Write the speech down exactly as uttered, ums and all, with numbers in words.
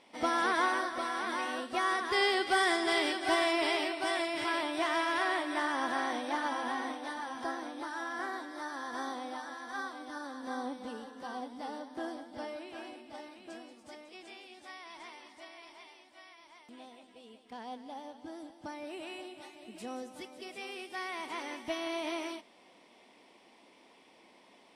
याद बन के ख्याल आया, कमाल आया नबी का लब पर नबी का लब पर जो जिक्र गैब